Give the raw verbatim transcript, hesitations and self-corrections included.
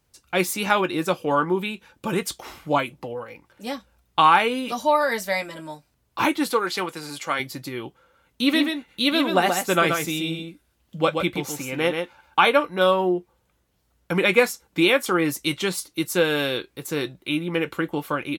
I see how it is a horror movie, but it's quite boring. Yeah. I... The horror is very minimal. I just don't understand what this is trying to do. Even even, even, even less, less than, than I, I see what, what people, people see in it. it. I don't know... I mean, I guess the answer is it just... It's a it's an eighty-minute prequel for an